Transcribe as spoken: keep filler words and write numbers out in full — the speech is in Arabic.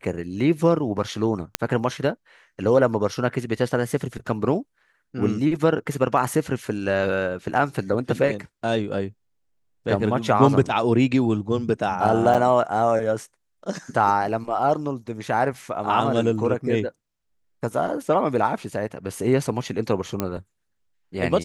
الليفر وبرشلونه، فاكر الماتش ده اللي هو لما برشلونه كسب ثلاثة صفر في الكامب نو، امم والليفر كسب أربعة صفر في ال- في الانفيلد لو انت في الان، فاكر. ايوه ايوه كان فاكر ماتش الجون عظمه. بتاع اوريجي والجون الله بتاع ينور، اه يا اسطى، بتاع لما ارنولد مش عارف قام عمل عمل الكرة الركنيه. كده. كان صراحة ما بيلعبش ساعتها، بس ايه يا اسطى ماتش الانتر وبرشلونه ده الماتش